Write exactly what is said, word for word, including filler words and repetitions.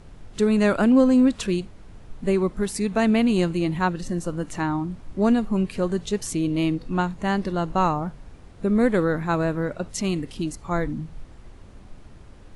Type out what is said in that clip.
During their unwilling retreat, they were pursued by many of the inhabitants of the town, one of whom killed a gypsy named Martin de la Barre. The murderer, however, obtained the king's pardon.